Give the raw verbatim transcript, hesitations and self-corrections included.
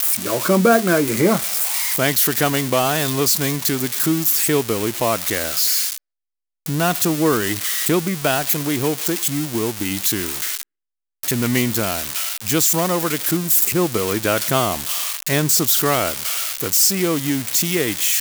Y'all come back now, you hear? Thanks for coming by and listening to the Couth Hillbilly Podcast. Not to worry, he'll be back and we hope that you will be too. In the meantime, just run over to couth hillbilly dot com and subscribe. That's C O U T H